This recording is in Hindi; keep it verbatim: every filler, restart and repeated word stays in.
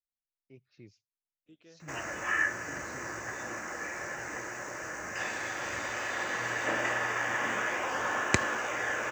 एक चीज, ठीक है।